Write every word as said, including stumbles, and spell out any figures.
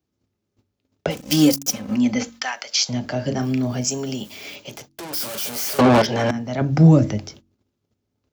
Поверьте, мне достаточно, когда много земли. Это тоже очень сложно, надо работать.